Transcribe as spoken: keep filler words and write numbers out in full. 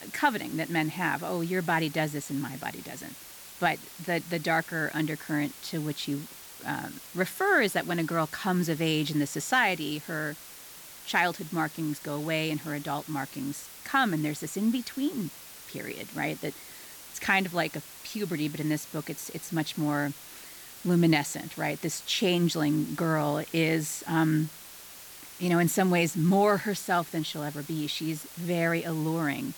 coveting that men have. Oh, your body does this and my body doesn't. But the, the darker undercurrent to which you um, refer is that when a girl comes of age in the society, her childhood markings go away and her adult markings come, and there's this in-between period, right? That it's kind of like a puberty, but in this book it's it's much more luminescent, right? This changeling girl is, um, you know, in some ways more herself than she'll ever be. She's very alluring.